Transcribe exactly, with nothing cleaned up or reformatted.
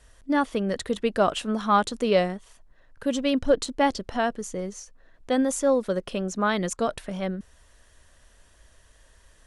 Nothing that could be got from the heart of the earth could have been put to better purposes than the silver the king's miners got for him.